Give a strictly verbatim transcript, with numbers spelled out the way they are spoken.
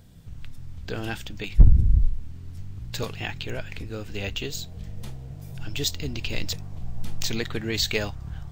Don't have to be totally accurate, I can go over the edges. I'm just indicating to, to liquid rescale